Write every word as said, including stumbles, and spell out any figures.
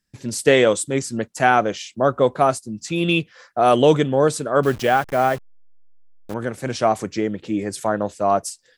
Steos, Mason McTavish, Marco Costantini, uh, Logan Morrison, Arbor Jack Guy. And we're going to finish off with Jay McKee, his final thoughts